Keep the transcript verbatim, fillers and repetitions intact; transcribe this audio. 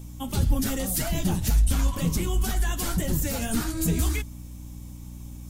Não faz por merecer, que o pretinho faz acontecer. Sei o que